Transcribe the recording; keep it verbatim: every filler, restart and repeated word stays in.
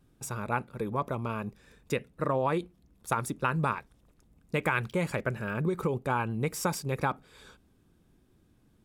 สหรัฐหรือว่าประมาณเจ็ดร้อยสามสิบล้านบาทในการแก้ไขปัญหาด้วยโครงการ Nexus นะครับ